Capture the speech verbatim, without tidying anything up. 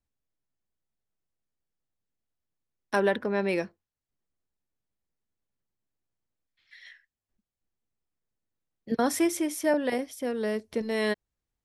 Hablar con mi amiga. No, sí, sí, sí hablé, sí hablé. Tiene